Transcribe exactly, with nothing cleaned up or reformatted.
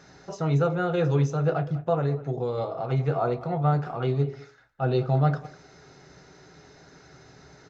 Ils avaient un réseau, ils savaient à qui parler pour euh, arriver à les convaincre, arriver à les convaincre